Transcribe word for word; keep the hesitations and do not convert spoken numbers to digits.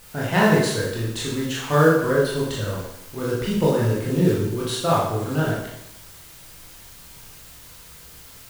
I had expected to reach Hard Bread's Hotel, where the people in the canoe would stop overnight.